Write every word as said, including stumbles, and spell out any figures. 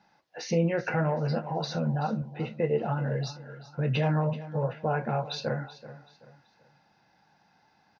A senior colonel is also not befitted honors of a general or flag officer.